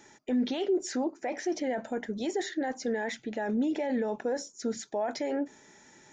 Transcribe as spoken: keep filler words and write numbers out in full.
Im Gegenzug wechselte der portugiesische Nationalspieler Miguel Lopes zu Sporting.